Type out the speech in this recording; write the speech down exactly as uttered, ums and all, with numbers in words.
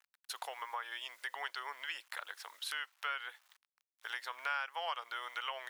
så kommer man ju inte, det går inte att undvika liksom. Super liksom närvarande under lång